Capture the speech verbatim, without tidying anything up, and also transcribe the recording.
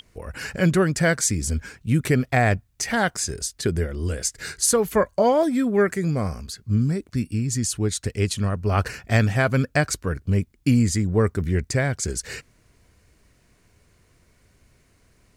And during tax season, you can add taxes to their list. So for all you working moms, make the easy switch to H and R Block and have an expert make easy work of your taxes.